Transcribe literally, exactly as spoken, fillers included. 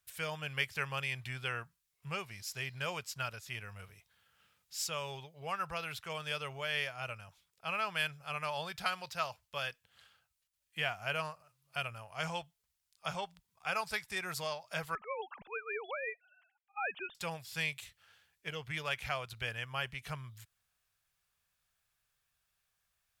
film and make their money and do their movies. They know it's not a theater movie. So Warner Brothers going the other way, I don't know. I don't know, man. I don't know. Only time will tell. But yeah, I don't I don't know. I hope I hope I don't think theaters will ever go completely away. I just don't think it'll be like how it's been. It might become